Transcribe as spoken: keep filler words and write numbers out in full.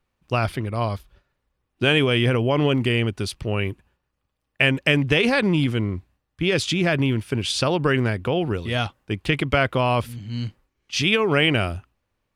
laughing it off. But anyway, you had a one one game at this point, and and they hadn't even P S G hadn't even finished celebrating that goal. Really, yeah. They kick it back off. Mm-hmm. Gio Reyna